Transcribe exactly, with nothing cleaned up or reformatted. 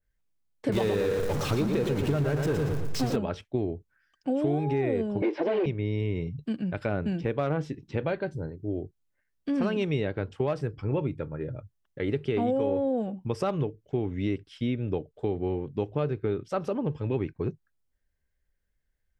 대박. 이게 어, 가격대가 좀 있긴 한데 하여튼 진짜 응. 맛있고 좋은 게 오. 거기 사장님이 응, 응, 약간 응, 개발하시 개발까지는 아니고 응. 사장님이 약간 좋아하시는 방법이 있단 말이야. 야, 이렇게 이거 오. 뭐 쌈 넣고 위에 김 넣고 뭐 넣고 하는데 그 쌈 싸먹는 방법이 있거든.